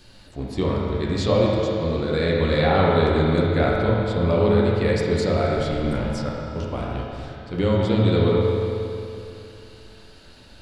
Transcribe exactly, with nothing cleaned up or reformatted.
Funziona, perché di solito, secondo le regole auree del mercato, se un lavoro è richiesto il salario si innalza, o sbaglio? Se abbiamo bisogno di lavoro...